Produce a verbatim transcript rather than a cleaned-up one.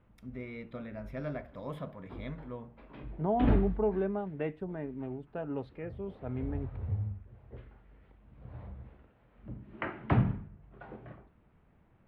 de tolerancia a la lactosa, por ejemplo. No, ningún problema. De hecho, me, me gustan los quesos. A mí me...